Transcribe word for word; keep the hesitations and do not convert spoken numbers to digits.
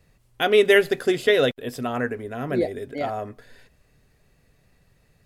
I mean, there's the cliche, like, it's an honor to be nominated. Yeah, yeah. Um,